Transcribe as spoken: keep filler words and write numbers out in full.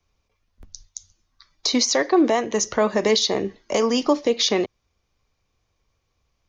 To circumvent this prohibition, a legal fiction